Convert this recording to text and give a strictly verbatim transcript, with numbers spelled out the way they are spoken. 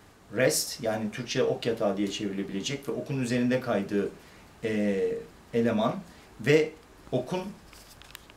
REST, yani Türkçe ok yatağı diye çevrilebilecek ve okun üzerinde kaydığı e, eleman ve okun